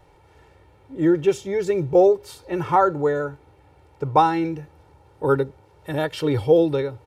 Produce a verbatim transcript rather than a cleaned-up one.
You're just using bolts and hardware to bind or to and actually hold a